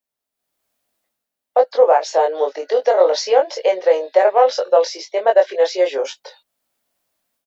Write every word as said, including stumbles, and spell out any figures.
Pot trobar-se en multitud de relacions entre intervals del sistema d'afinació just.